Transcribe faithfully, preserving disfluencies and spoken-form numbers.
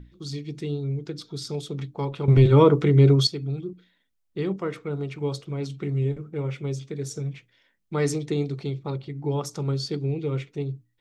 Inclusive, tem muita discussão sobre qual que é o melhor, o primeiro ou o segundo. Eu, particularmente, gosto mais do primeiro, eu acho mais interessante. Mas entendo quem fala que gosta mais do segundo, eu acho que tem